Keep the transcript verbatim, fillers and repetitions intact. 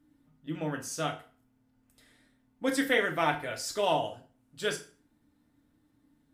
You Mormons suck. What's your favorite vodka? Skol. Just